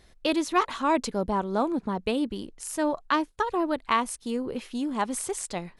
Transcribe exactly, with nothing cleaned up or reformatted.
It is rat hard to go about alone with my baby, so I thought I would ask you if you have a sister.